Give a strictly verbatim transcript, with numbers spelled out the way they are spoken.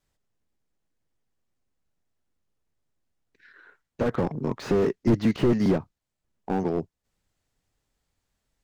D'accord, donc c'est éduquer l'I A, en gros.